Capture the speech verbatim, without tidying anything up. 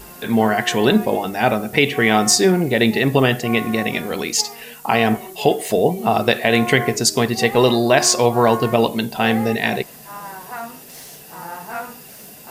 more actual info on that on the Patreon soon, getting to implementing it and getting it released. I am hopeful uh, that adding trinkets is going to take a little less overall development time than adding